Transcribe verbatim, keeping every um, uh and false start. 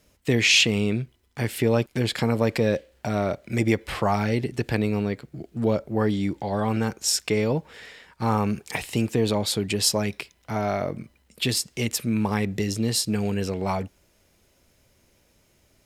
there's shame. I feel like there's kind of like a, uh, maybe a pride depending on like what, where you are on that scale. Um, I think there's also just like, um, just, it's my business. No one is allowed